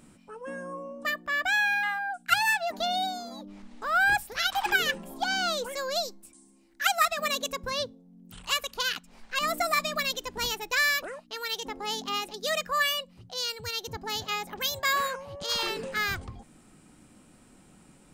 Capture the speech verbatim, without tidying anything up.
I love you, kitty! Oh, slide in the box! Yay, sweet! I love it when I get to play as a cat. I also love it when I get to play as a dog, and when I get to play as a unicorn, and when I get to play as a rainbow, and uh,